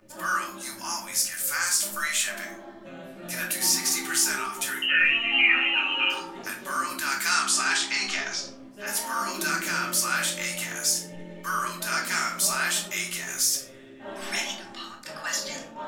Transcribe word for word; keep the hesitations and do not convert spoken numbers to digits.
Whirl, you always get fast, free shipping. Get up to sixty percent off during at burrow.com slash ACAST. That's burrow.com slash ACAST. burrow.com slash ACAST. Ready to pop the question?